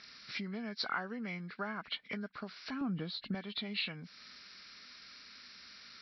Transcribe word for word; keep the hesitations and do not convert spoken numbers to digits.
few minutes I remained wrapped in the profoundest meditation.